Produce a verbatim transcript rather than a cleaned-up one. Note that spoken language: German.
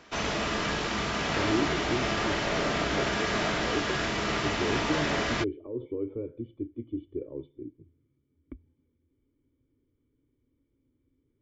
Die durch Ausläufer dichte Dickichte ausbilden.